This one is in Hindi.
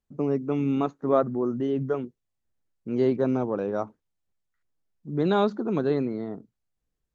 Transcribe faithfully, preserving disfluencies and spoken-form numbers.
तुम एकदम मस्त बात बोल दी एकदम। यही करना पड़ेगा। बिना उसके तो मजा ही नहीं है।